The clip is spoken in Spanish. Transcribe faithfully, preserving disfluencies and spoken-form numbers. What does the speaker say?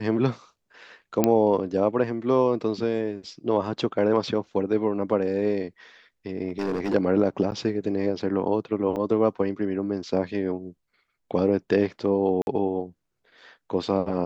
ejemplo, como ya, por ejemplo, entonces no vas a chocar demasiado fuerte por una pared eh, que tenés que llamar a la clase, que tenés que hacer lo otro, lo otro para poder imprimir un mensaje, un cuadro de texto o, o cosas